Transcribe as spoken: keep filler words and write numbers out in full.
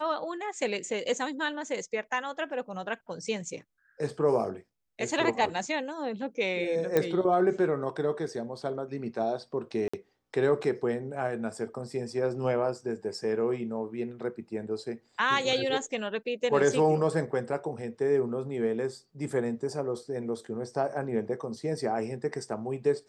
una, se le, se, esa misma alma se despierta en otra, pero con otra conciencia. Es probable. Esa es la reencarnación, ¿no? Es lo que... Eh, lo es que... probable, pero no creo que seamos almas limitadas porque creo que pueden eh, nacer conciencias nuevas desde cero y no vienen repitiéndose. Ah, y hay eso, unas que no repiten. Por eso ciclo. Uno se encuentra con gente de unos niveles diferentes a los en los que uno está a nivel de conciencia. Hay gente que está muy des,